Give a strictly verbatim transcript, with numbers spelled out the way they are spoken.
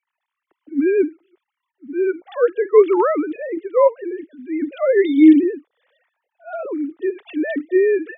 Then, of course, it goes around and hangs it off connected to the entire unit. Um, disconnected.